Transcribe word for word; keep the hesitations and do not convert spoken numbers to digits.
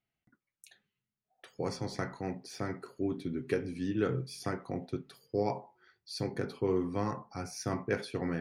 trois cent cinquante-cinq route de Catteville, cinquante-trois, cent quatre-vingts à Saint-Pair-sur-Mer